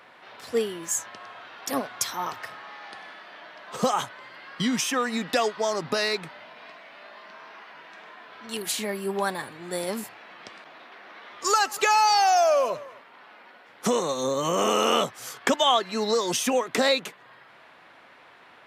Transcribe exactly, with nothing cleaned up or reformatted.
Please, don't talk. Ha! You sure you don't want to beg? You sure you want to live? Let's go! Come on, you little shortcake.